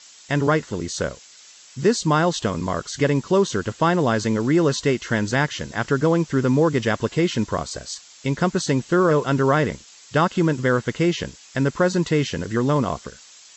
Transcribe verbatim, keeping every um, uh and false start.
And rightfully so. This milestone marks getting closer to finalizing a real estate transaction after going through the mortgage application process, encompassing thorough underwriting, document verification, and the presentation of your loan offer.